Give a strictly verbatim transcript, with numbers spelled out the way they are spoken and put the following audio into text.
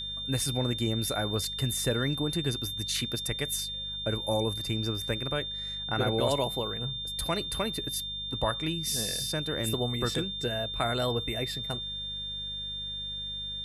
This is one of the games I was considering going to because it was the cheapest tickets out of all of the teams I was thinking about. And I was God awful arena. It's twenty, twenty-two. It's the Barclays yeah. Centre in Brooklyn. It's the one where you sit uh, parallel with the ice and can't